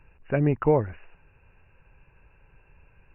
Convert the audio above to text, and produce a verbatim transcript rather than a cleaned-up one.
Semi-chorus.